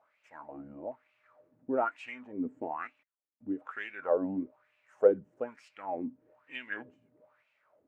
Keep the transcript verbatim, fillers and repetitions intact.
We're not changing the font. We've created our own Fred Flintstone image.